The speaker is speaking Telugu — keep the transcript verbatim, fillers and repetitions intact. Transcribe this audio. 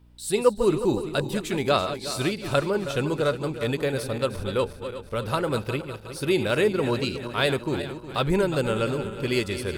సింగపూర్కు అధ్యక్షునిగా శ్రీ థర్మన్ షణ్ముగరత్నం ఎన్నికైన సందర్భంలో ప్రధానమంత్రి శ్రీ నరేంద్ర మోదీ ఆయనకు అభినందనలను తెలియజేశారు.